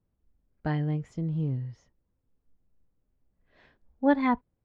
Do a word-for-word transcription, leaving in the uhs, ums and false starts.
by Langston Hughes. What happened